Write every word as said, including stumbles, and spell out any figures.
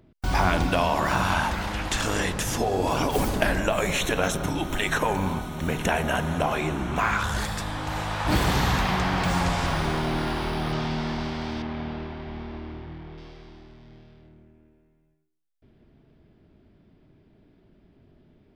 Pandora, tritt vor und erleuchte das Publikum mit deiner neuen Macht.